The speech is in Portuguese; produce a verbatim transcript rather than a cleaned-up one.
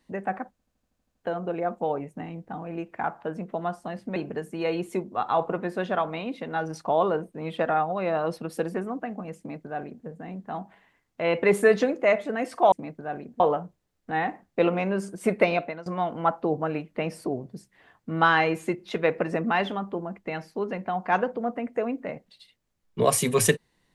ele está captando ali a voz, né? Então ele capta as informações libras. E aí, se o ao professor, geralmente, nas escolas, em geral, e, ah, os professores, eles não têm conhecimento da Libras, né? Então, é, precisa de um intérprete na escola, conhecimento da Libras, né? Pelo menos se tem apenas uma, uma turma ali que tem surdos. Mas se tiver, por exemplo, mais de uma turma que tenha surdos, então cada turma tem que ter um intérprete. Nossa, e você